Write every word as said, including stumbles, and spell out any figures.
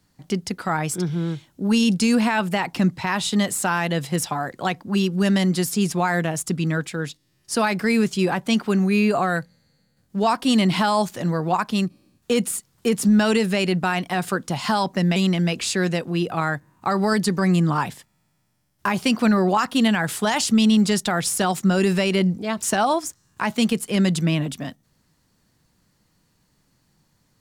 to Christ, mm-hmm. we do have that compassionate side of his heart. Like we women, just he's wired us to be nurturers. So I agree with you. I think when we are walking in health and we're walking, it's it's motivated by an effort to help and make, and make sure that we are, our words are bringing life. I think when we're walking in our flesh, meaning just our self-motivated yeah. selves, I think it's image management.